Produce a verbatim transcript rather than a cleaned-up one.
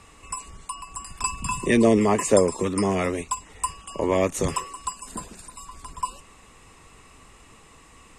Jedna od Maxava kod Marvi, ovaca.